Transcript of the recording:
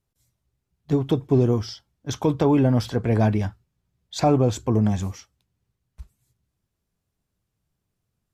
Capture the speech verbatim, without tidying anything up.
Déu Totpoderós, escolta avui la nostra pregària. Salva els polonesos.